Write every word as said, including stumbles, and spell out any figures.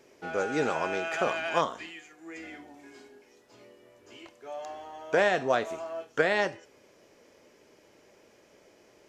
But, you know, I mean, come on. Bad wifey. Bad.